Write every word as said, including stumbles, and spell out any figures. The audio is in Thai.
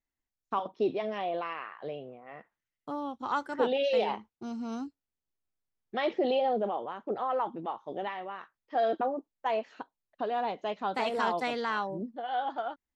เขาคิดยังไงล่ะอะไรอย่างเงี้ยโอ้เพราะอ้อก็คือลี่แบบไปอ่ะอือฮึไม่คือลี่เราจะบอกว่าคุณอ้อหลอกไปบอกเขาก็ได้ว่าเธอต้องใจเขาเขาเรียกอะไรใจเขาใจใจเราเขาใจเรากับฉันเออ